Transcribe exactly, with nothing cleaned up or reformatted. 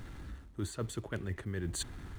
who subsequently committed suicide.